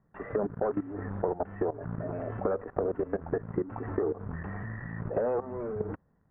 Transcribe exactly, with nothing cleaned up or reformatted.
ci sia un po' di disinformazione, eh, quella che sta vedendo in questi, in questi ore. È un,